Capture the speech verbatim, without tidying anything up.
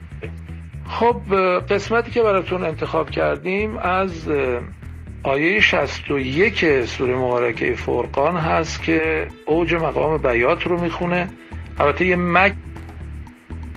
خب قسمتی که براتون انتخاب کردیم از آیه شصت و یک سوره مبارکه فرقان هست که اوج مقام بیات رو میخونه. البته یه مک